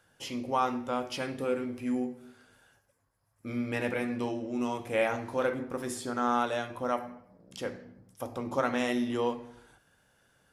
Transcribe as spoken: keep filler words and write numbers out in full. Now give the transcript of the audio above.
cinquanta cento euro in più, me ne prendo uno che è ancora più professionale, ancora, cioè, fatto ancora meglio.